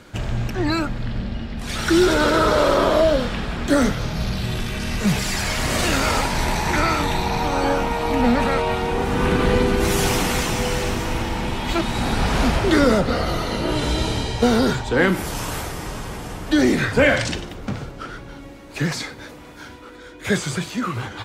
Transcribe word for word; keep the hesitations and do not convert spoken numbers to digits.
Sam? Sam! Cass? Cass, is that you?